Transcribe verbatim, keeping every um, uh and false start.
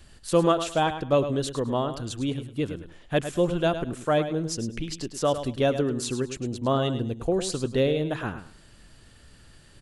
So much fact about Miss Grammont as we have given had floated up in fragments and pieced itself together in Sir Richmond's mind in the course of a day and a half.